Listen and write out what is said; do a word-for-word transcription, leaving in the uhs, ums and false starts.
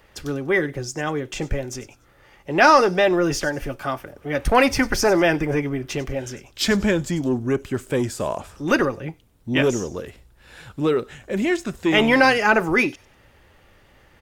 It's really weird because now we have chimpanzee. And now the men really starting to feel confident. We got twenty-two percent of men think they can beat a chimpanzee. Chimpanzee will rip your face off. Literally. Literally. Yes. Literally. And here's the thing. And you're not out of reach.